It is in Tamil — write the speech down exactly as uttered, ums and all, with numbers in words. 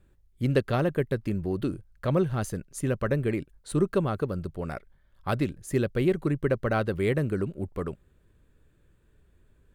இந்தக் காலகட்டத்தின் போது கமல்ஹாசன் சில படங்களில் சுருக்கமாக வந்து போனார், அதில் சில பெயர் குறிப்பிடப்படாத வேடங்களும் உட்படும்.